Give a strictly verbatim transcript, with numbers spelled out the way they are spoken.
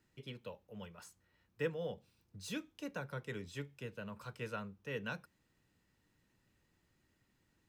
できると思います。でもじゅっけたかけるじゅっけたの掛け算ってなく